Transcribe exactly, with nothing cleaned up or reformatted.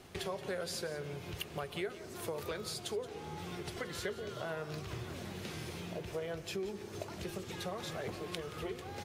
Top here's um, my gear for Glenn's tour. It's pretty simple. Um, I play on two different guitars. I actually play on three.